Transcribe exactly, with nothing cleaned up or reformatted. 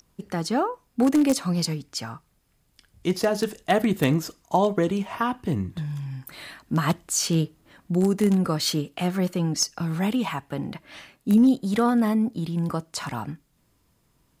있다죠? 모든 게 정해져 있죠. It's as if everything's already happened. 음, 마치 모든 것이 everything's already happened. 이미 일어난 일인 것처럼.